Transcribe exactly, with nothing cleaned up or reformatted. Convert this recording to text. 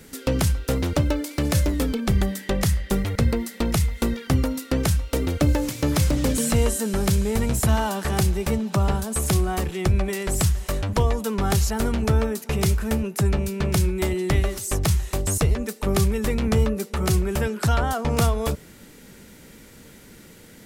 Сезімім менің саған деген басылар емес. Болды ма жаным өткен күндің елес. Сенді көңілдің, менді көңілдің қалауы.